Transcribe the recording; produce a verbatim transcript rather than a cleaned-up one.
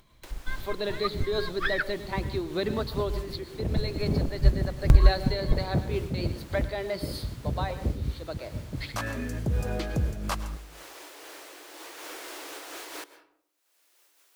for the latest videos. With that said, thank you very much for watching this video. फिर मिलेंगे चलते चलते, तब तक के लिए हंसते हंसते happy day, spread kindness, bye bye, Shaba.